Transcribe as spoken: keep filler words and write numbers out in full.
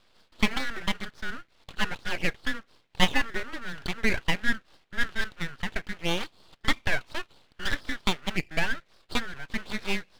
Phần ba là năm sáu là một người hiệp sinh và hơn bốn mươi nghìn chuẩn bị cá nhân nhân dân thành phố Thừa Thiên Huế bắt đầu xuất mã siêu tầm năm địch đá trong một thanh thiếu niên